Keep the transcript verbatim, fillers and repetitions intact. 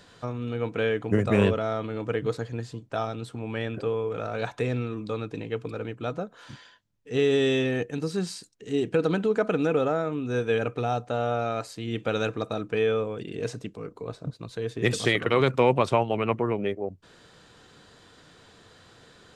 Me compré Bien, bien. computadora, me compré cosas que necesitaba en su momento, ¿verdad? Gasté en donde tenía que poner mi plata. Eh, entonces, eh, pero también tuve que aprender, ¿verdad? De, de ver plata, así, perder plata al pedo y ese tipo de cosas. No sé si Y te pasó sí, lo creo que mismo. todos pasamos más o menos por lo mismo.